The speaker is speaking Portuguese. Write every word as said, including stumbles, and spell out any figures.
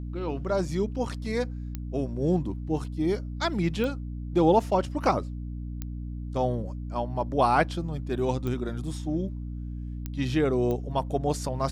ganhou o Brasil porque, ou o mundo, porque a mídia deu holofote pro caso. Então, é uma boate no interior do Rio Grande do Sul que gerou uma comoção nacional